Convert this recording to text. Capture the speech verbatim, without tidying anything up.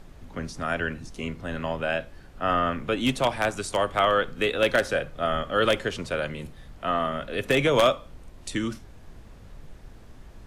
Quinn Snyder and his game plan and all that. Um, but Utah has the star power. They, like I said, uh, or like Christian said, I mean, uh, if they go up two